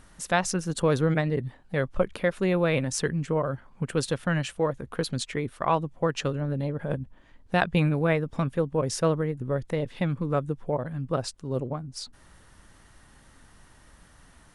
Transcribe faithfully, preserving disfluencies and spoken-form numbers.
As fast as the toys were mended, they were put carefully away in a certain drawer, which was to furnish forth a Christmas tree for all the poor children of the neighborhood, that being the way the Plumfield boys celebrated the birthday of Him who loved the poor and blessed the little ones.